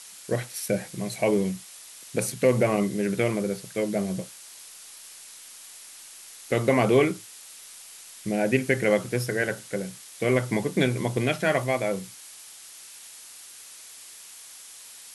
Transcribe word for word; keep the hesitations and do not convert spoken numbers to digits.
رحت الساحل مع اصحابي برضه. بس بتوع الجامعه مش بتوع المدرسه، بتوع الجامعه بقى. بتوع الجامعه دول، ما دي الفكره بقى، كنت لسه جاي لك في الكلام. تقول لك ما كنت ما كناش نعرف بعض قوي.